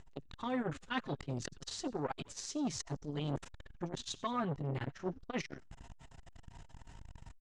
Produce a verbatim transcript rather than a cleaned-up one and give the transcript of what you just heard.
tired faculties of the Sybarite cease at length to respond to natural pleasure.